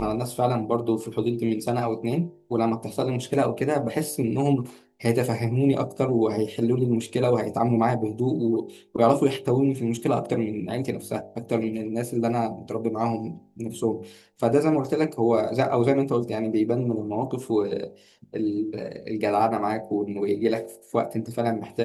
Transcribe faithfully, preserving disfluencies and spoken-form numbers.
مع الناس فعلا برضو في حدود من سنة أو اتنين، ولما بتحصل لي مشكلة أو كده بحس إنهم هيتفهموني أكتر وهيحلوا لي المشكلة وهيتعاملوا معايا بهدوء و... ويعرفوا يحتووني في المشكلة أكتر من عيلتي نفسها، أكتر من الناس اللي أنا متربي معاهم نفسهم. فده زي ما قلت لك، هو زي أو زي ما أنت قلت يعني بيبان من المواقف والجدعنة معاك، وإنه يجي لك في وقت أنت فعلا محتاج